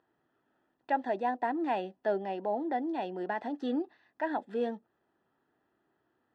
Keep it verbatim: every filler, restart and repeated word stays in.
Trong thời gian tám ngày, từ ngày bốn đến ngày mười ba tháng chín, các học viên